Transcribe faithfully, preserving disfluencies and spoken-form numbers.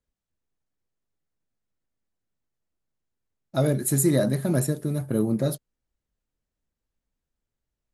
A ver, Cecilia, déjame hacerte unas preguntas.